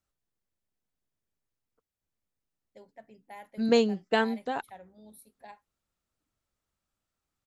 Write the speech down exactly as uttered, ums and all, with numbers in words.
¿Te gusta pintar? ¿Te Me gusta cantar, encanta, escuchar música?